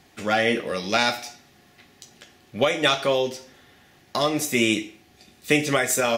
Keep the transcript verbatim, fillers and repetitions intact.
right or left, white-knuckled, on the seat, think to myself,